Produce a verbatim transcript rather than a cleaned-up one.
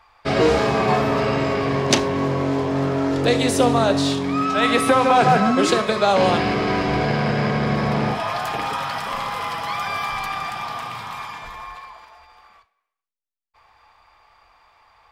Thank you so much. Thank you so much for Champagne Babylon.